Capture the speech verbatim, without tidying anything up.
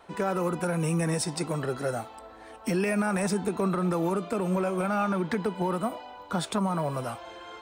நிற்காத ஒருத்தரை நீங்கள் நேசித்து கொண்டிருக்கிறதா இல்லைன்னா நேசித்து கொண்டிருந்த ஒருத்தர் உங்களை வேணான்னு விட்டுட்டு போகிறதும் கஷ்டமான ஒன்று தான்.